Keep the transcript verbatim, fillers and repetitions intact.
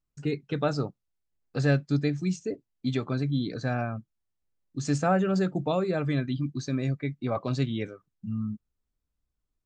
¿Qué, qué pasó? O sea, tú te fuiste y yo conseguí, o sea, usted estaba, yo no sé, ocupado y al final dije, usted me dijo que iba a conseguir mm,